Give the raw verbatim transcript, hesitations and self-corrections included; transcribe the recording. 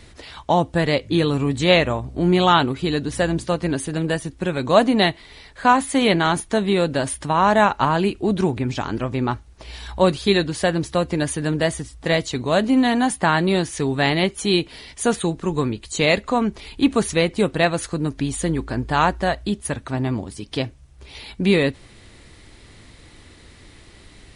Opere Il Ruggiero u Milanu hiljadu sedamsto sedamdeset prve. godine Hasse je nastavio da stvara, ali u drugim žanrovima. Od hiljadu sedamsto sedamdeset treće. godine nastanio se u Veneciji sa suprugom i kćerkom i posvetio prevashodno pisanju kantata i crkvene muzike. Bio je